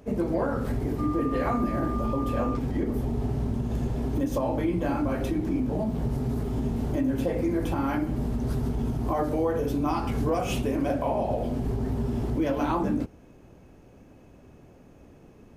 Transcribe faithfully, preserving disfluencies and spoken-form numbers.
The work, if you've been down there, the hotel is beautiful. And it's all being done by two people, and they're taking their time. Our board has not rushed them at all. We allow them to